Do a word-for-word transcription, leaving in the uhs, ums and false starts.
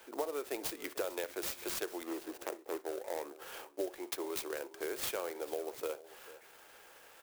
One of the things that you've done now for, for several years is take people on walking tours around Perth, showing them all of the